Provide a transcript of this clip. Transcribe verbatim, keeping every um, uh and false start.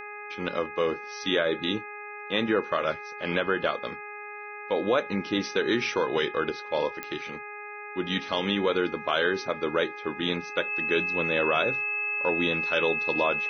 of both C I B and your products and never doubt them. But what in case there is short weight or disqualification? Would you tell me whether the buyers have the right to re-inspect the goods when they arrive? Are we entitled to lodge